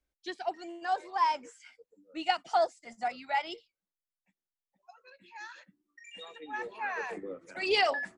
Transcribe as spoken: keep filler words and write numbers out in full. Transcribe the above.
Just open those legs. We got pulses. Are you ready? For you.